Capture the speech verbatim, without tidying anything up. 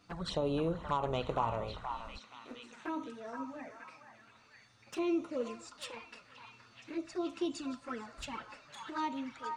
I will show you how to make a battery. Probably all work. Ten quarters, check. Metal kitchen foil, check. Blotting paper.